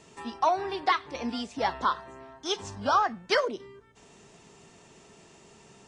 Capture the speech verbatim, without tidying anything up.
The only doctor in these here parts. It's your duty.